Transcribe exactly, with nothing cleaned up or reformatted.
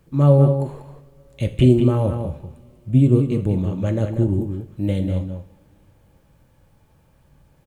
maok e piny maoko biro e boma ma Nakuru neno